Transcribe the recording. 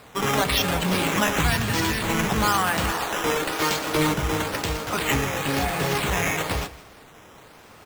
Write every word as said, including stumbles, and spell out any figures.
reflection of me. My friend is losing mine. Okay.